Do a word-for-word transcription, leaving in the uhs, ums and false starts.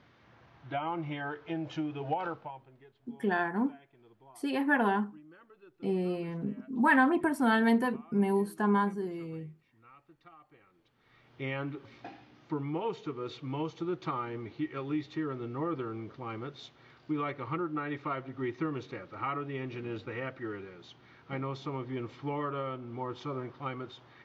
Claro, sí, es verdad. Eh, bueno, a mí personalmente me gusta más eh, And for most of us, most of the time, he, at least here in the northern climates, we like a one hundred ninety-five degree thermostat. The hotter the engine is, the happier it is. I know some of you in Florida and more southern climates